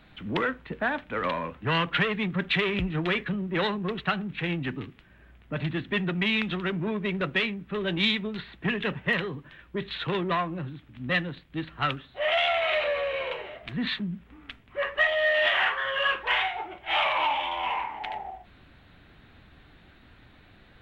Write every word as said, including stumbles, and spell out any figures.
It's worked after all. Your craving for change awakened the almost unchangeable. But it has been the means of removing the baneful and evil spirit of hell which so long has menaced this house. Listen.